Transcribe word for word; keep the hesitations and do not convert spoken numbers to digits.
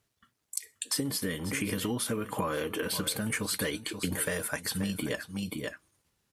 Since then, she has also acquired a substantial stake in Fairfax Media.